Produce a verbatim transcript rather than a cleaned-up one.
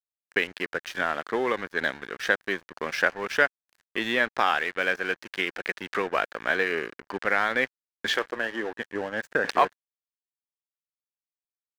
fényképet csinálnak rólam, ezért nem vagyok se Facebookon, sehol se. Így ilyen pár évvel ezelőtti képeket így próbáltam előkuperálni. És attól még jól, jól néztek? A...